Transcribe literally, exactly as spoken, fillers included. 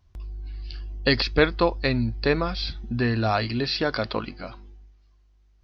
Experto en temas de la Iglesia católica.